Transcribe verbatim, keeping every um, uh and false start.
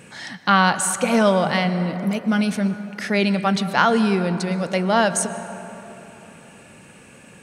uh, scale and make money from creating a bunch of value and doing what they love. So